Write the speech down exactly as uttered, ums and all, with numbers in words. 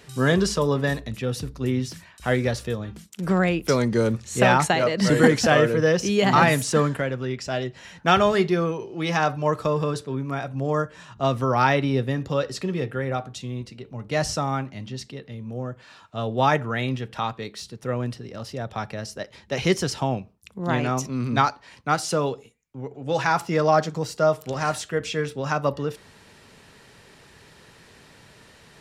Miranda Sullivan and Joseph Gleaves, how are you guys feeling? Great. Feeling good. So yeah? excited. Yep, Super excited for this. Yes. I am so incredibly excited. Not only do we have more co-hosts, but we might have more uh, variety of input. It's going to be a great opportunity to get more guests on and just get a more uh, wide range of topics to throw into the L C I podcast that, that hits us home. Right. You know, mm-hmm. not, not so, we'll have theological stuff. We'll have scriptures. We'll have uplift.